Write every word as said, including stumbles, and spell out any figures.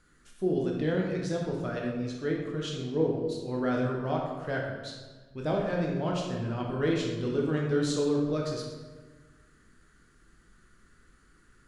Fool the daring exemplified in these great Christian roles, or rather rock crackers, without having watched them in operation delivering their solar plexus